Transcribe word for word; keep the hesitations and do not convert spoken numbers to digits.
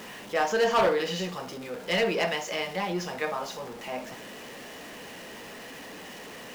Yeah, so that's how the relationship continued. And then we M S N, then I used my grandmother's phone to text.